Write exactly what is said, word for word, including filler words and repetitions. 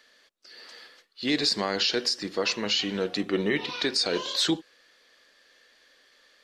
Jedes Mal schätzt die Waschmaschine die benötigte Zeit zu